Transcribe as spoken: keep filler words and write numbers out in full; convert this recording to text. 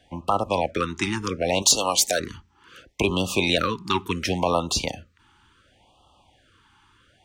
en part de la plantilla del València Mestalla, primer filial del conjunt valencià.